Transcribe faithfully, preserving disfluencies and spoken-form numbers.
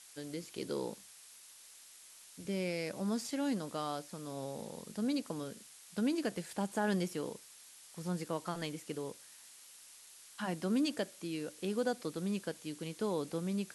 るんですけど、で、面白いのが、その、ドミニカも、ドミニカってふたつあるんですよ。ご存知かわかんないんですけど、はい、ドミニカっていう、英語だとドミニカっていう国と、ドミニ